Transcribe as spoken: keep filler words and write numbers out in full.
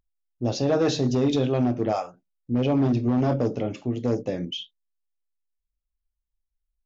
La cera de segells és la natural, més o menys bruna pel transcurs del temps.